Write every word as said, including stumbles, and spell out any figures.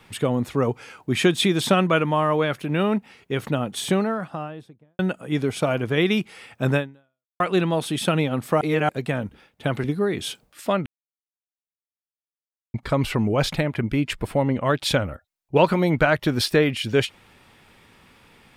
going through. We should see the sun by tomorrow afternoon, if not sooner. Highs again, either side of eighty, and then partly to mostly sunny on Friday. Again, temperature degrees. Fun. Comes from West Hampton Beach Performing Arts Center. Welcoming back to the stage this